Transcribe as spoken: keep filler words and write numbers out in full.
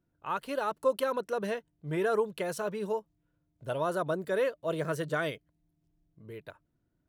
आखिर आपको क्या मतलब है, मेरा रूम कैसा भी हो? दरवाज़ा बंद करें और यहाँ से जाएँ। बेटा